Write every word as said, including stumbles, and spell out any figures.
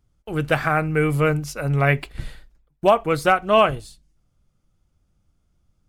with the hand movements and like, what was that noise?